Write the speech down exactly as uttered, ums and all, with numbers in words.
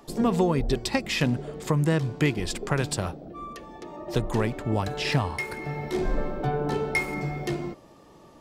helps them avoid detection from their biggest predator, the great white shark.